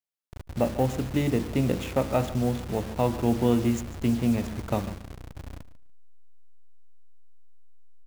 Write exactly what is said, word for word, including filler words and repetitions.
But possibly the thing that struck us most was how global this thinking has become.